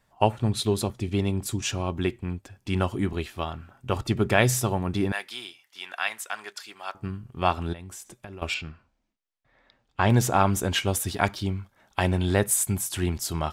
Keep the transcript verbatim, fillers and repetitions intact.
hoffnungslos auf die wenigen Zuschauer blickend, die noch übrig waren. Doch die Begeisterung und die Energie, die ihn einst angetrieben hatten, waren längst erloschen. Eines Abends entschloss sich Akim, einen letzten Stream zu machen.